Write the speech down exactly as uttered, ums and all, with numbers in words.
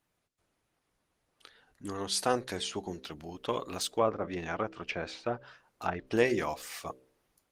Nonostante il suo contributo, la squadra viene retrocessa ai play-off.